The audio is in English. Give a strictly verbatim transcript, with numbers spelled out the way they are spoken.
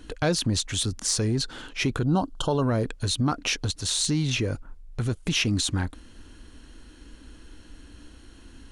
As mistress of the seas, she could not tolerate as much as the seizure of a fishing smack.